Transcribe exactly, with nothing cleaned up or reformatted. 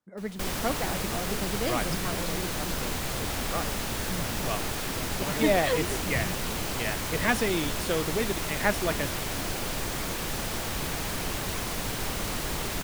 originally programmed to go, because it is right. just how it is. Right. Well, yeah, it's yeah, yeah. It has a so the way that it, it has like a